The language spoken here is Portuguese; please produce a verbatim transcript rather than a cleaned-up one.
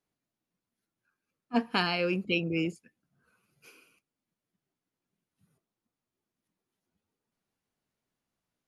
Eu entendo isso.